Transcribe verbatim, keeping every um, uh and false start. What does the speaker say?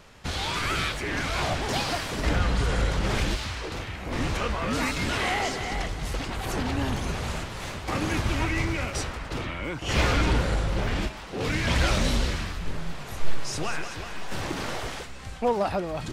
والله حلوة.